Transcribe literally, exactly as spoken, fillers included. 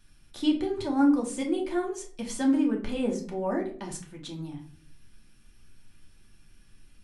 "Keep him till Uncle Sydney comes, if somebody would pay his board?" asked Virginia.